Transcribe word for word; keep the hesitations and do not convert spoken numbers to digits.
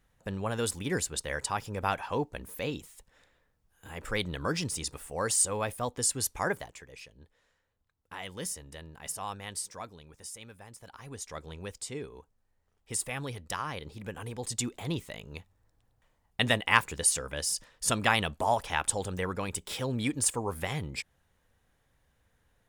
And one of those leaders was there talking about hope and faith. I prayed in emergencies before, so I felt this was part of that tradition. I listened, and I saw a man struggling with the same events that I was struggling with, too. His family had died, and he'd been unable to do anything. And then after the service, some guy in a ball cap told him they were going to kill mutants for revenge.